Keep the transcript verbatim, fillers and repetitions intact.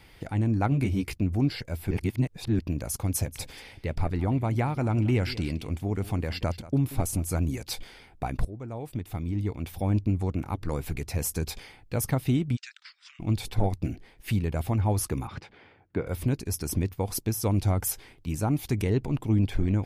einen lang gehegten Wunsch erfüllten das Konzept. Der Pavillon war jahrelang leerstehend und wurde von der Stadt umfassend saniert. Beim Probelauf mit Familie und Freunden wurden Abläufe getestet. Das Café bietet Kuchen und Torten, viele davon hausgemacht. Geöffnet ist es mittwochs bis sonntags. Die sanfte Gelb- und Grüntöne